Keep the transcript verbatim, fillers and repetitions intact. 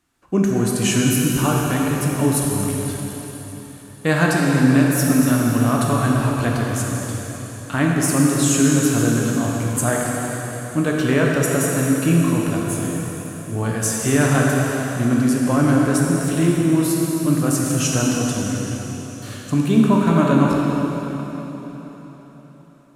und wo es die schönsten Parkbänke zum Ausruhen gibt. Er hatte in dem Netz von seinem Rollator ein paar Blätter gesammelt. Ein besonders schönes hat er mir dann auch gezeigt und erklärt, dass das ein Ginkgo-Blatt sei, wo er es her hatte, wie man diese Bäume am besten pflegen muss und was sie für Standorte nehmen. Vom Ginkgo kann man dann noch